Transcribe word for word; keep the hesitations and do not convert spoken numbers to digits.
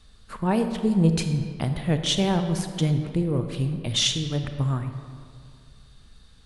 quietly knitting, and her chair was gently rocking as she went by.